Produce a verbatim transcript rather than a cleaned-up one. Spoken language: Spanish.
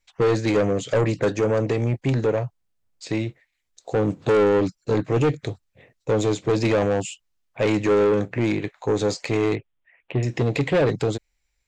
Pues digamos, ahorita yo mandé mi píldora, ¿sí? Con todo el, el proyecto. Entonces, pues digamos, ahí yo debo incluir cosas que, que se tienen que crear. Entonces,